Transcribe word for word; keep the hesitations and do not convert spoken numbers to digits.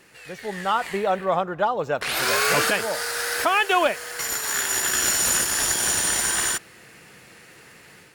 This will not be under one hundred dollars after today. Okay. Cool. Conduit.